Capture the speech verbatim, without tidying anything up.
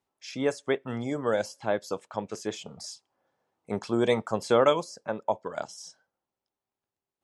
She has written numerous types of compositions, including concertos and operas.